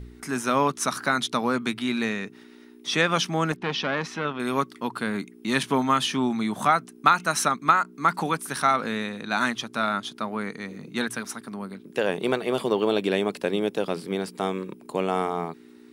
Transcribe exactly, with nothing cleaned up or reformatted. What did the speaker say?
לזהות שחקן שאתה רואה בגיל שבע, שמונה, תשע, עשר, ולראות, אוקיי, יש פה משהו מיוחד. מה אתה שם, מה, מה קורץ לך אה, לעין שאתה, שאתה רואה אה, ילד צריך לשחק כדורגל? תראה, אם, אם אנחנו מדברים על הגילאים הקטנים יותר, אז מן הסתם כל, ה,